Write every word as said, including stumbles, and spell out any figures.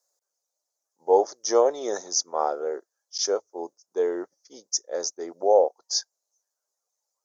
Both Johnny and his mother shuffled their feet as they walked.